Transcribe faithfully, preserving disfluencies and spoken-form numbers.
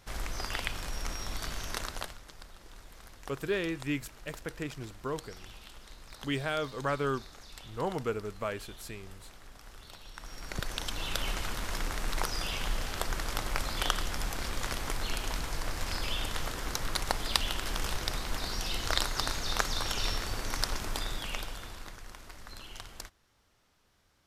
But today, the ex expectation is broken. We have a rather normal bit of advice, it seems.